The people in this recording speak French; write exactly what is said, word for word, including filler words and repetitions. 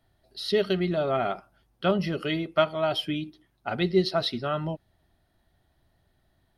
se révélera dangereux par la suite avec des accidents mortels.